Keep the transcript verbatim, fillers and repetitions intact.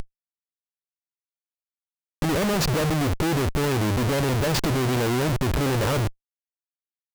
The M S W Food Authority began investigating a link between an outbreak